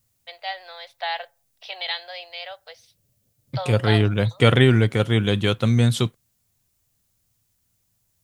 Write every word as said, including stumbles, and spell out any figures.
al no estar generando dinero, pues Qué todo cae, horrible, ¿no? qué horrible, qué horrible. Yo también supe